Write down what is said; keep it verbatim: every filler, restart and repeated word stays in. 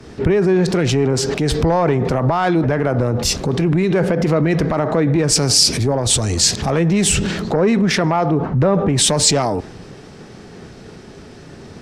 Empresas estrangeiras que explorem trabalho degradante, contribuindo efetivamente para coibir essas violações. Além disso, coíbe o chamado dumping social.